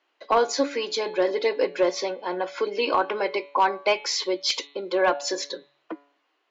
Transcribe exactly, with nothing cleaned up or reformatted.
It also featured relative addressing and a fully automatic context-switched interrupt system.